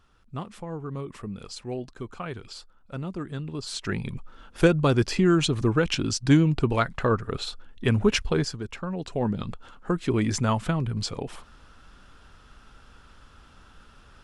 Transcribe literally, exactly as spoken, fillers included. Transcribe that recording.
Not far remote from this rolled Cocytus, another endless stream, fed by the tears of the wretches doomed to black Tartarus, in which place of eternal torment Hercules now found himself.